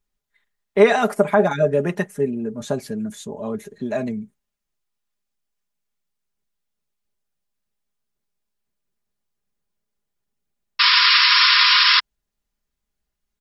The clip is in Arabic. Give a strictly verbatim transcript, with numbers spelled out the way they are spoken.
ايه اكتر حاجة عجبتك في المسلسل نفسه او ال- الانمي؟